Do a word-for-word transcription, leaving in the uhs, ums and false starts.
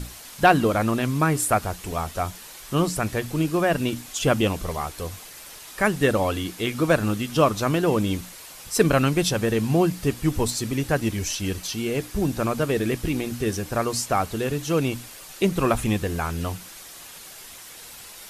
Da allora non è mai stata attuata, nonostante alcuni governi ci abbiano provato. Calderoli e il governo di Giorgia Meloni sembrano invece avere molte più possibilità di riuscirci e puntano ad avere le prime intese tra lo Stato e le regioni entro la fine dell'anno.